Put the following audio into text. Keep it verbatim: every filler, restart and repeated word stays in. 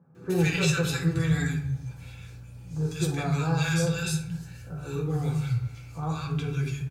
Finish up second period. This has been my last lesson. Uh, we're going off to look at